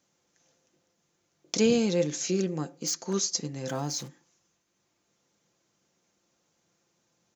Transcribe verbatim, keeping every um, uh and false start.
трейлер фильма искусственный разум